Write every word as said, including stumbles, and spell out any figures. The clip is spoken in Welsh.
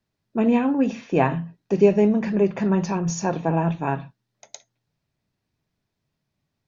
Mae'n iawn weithiau, dydy o ddim yn cymryd cymaint o amser fel arfer.